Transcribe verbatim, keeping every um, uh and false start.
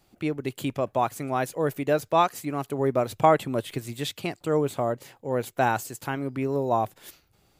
be able to keep up boxing-wise. Or if he does box, you don't have to worry about his power too much because he just can't throw as hard or as fast. His timing will be a little off.